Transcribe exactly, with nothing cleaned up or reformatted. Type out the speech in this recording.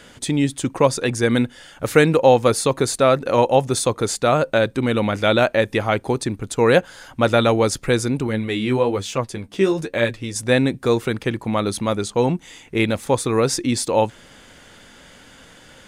Continues to cross-examine a friend of a soccer star, of the soccer star, uh, Tumelo Madlala, at the High Court in Pretoria. Madlala was present when Meyiwa was shot and killed at his then-girlfriend Kelly Khumalo's mother's home in Vosloorus, east of